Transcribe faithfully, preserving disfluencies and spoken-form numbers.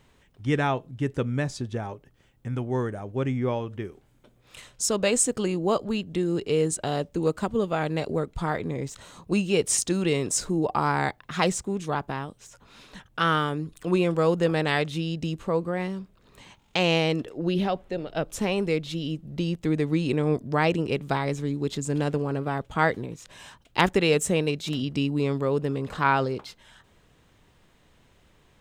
get out, get the message out and the word out? What do you all do? So basically what we do is uh, through a couple of our network partners, we get students who are high school dropouts. Um, we enroll them in our G E D program, and we help them obtain their G E D through the Reading and Writing Advisory, which is another one of our partners. After they attain their G E D, we enroll them in college.